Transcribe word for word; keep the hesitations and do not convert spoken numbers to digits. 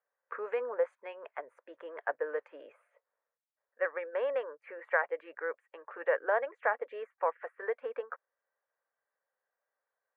proving listening and speaking abilities. The remaining two strategy groups included learning strategies for facilitating